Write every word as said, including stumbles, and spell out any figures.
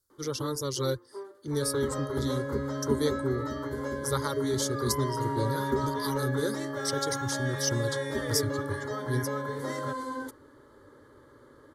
duża szansa, że inni osoby byśmy powiedzieli, człowieku, zacharuje się, to jest nie do zrobienia, no ale my przecież musimy trzymać wysoki poziom. Więc